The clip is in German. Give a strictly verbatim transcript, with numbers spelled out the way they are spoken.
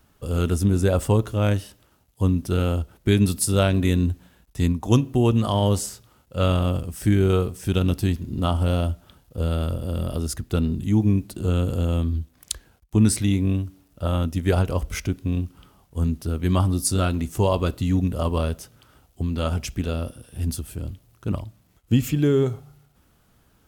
Äh, da sind wir sehr erfolgreich und äh, bilden sozusagen den, den Grundboden aus äh, für, für dann natürlich nachher, äh, also es gibt dann Jugend, äh, äh, Bundesligen, äh, die wir halt auch bestücken und äh, wir machen sozusagen die Vorarbeit, die Jugendarbeit, um da halt Spieler hinzuführen. Genau. Wie viele